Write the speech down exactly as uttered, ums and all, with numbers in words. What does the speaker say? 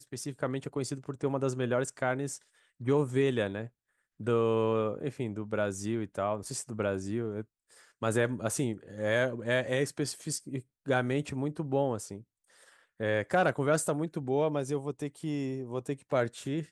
especificamente é conhecido por ter uma das melhores carnes de ovelha, né? Do, enfim, do Brasil e tal. Não sei se do Brasil, é- mas é assim, é, é, é especificamente muito bom, assim. É, cara, a conversa tá muito boa, mas eu vou ter que, vou ter que partir.